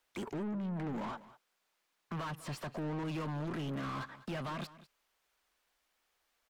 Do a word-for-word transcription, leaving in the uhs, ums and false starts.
uunin luo. Vatsasta kuului jo murinaa ja var...